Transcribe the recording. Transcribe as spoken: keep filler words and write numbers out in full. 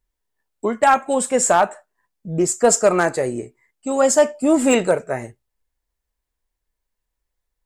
उल्टा आपको उसके साथ डिस्कस करना चाहिए कि वो ऐसा क्यों फील करता है।